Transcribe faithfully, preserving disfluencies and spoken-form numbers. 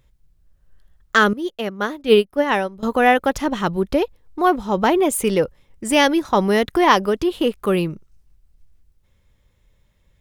আমি এমাহ দেৰিকৈ আৰম্ভ কৰাৰ কথা ভাবোঁতে মই ভবাই নাছিলো যে আমি সময়তকৈ আগতেই শেষ কৰিম।